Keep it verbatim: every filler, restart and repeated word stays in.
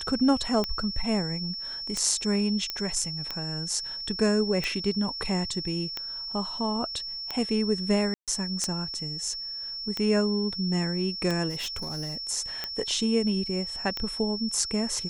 could not help comparing this strange dressing of hers to go where she did not care to be, her heart heavy with various anxieties, with the old merry girlish toilettes that she and Edith had performed scarcely